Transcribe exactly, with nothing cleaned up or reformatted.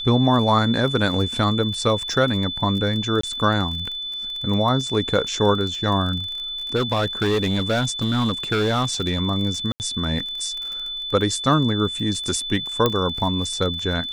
Bill Marline evidently found himself treading upon dangerous ground, and wisely cut short his yarn, thereby creating a vast amount of curiosity among his messmates, but he sternly refused to speak further upon the subject.